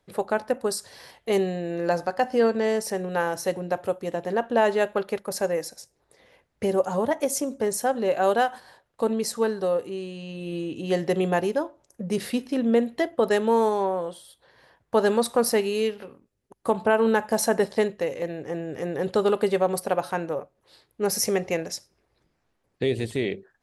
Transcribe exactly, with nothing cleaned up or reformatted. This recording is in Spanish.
enfocarte pues en las vacaciones, en una segunda propiedad en la playa, cualquier cosa de esas. Pero ahora es impensable. Ahora, con mi sueldo y, y el de mi marido, difícilmente podemos, podemos conseguir comprar una casa decente en, en- en- en todo lo que llevamos trabajando. No sé si me entiendes. Sí, sí, sí.